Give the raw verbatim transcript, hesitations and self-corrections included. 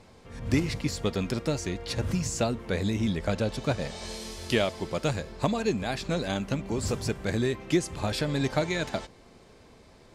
देश की स्वतंत्रता से छत्तीस साल पहले ही लिखा जा चुका है। क्या आपको पता है हमारे नेशनल एंथम को सबसे पहले किस भाषा में लिखा गया था?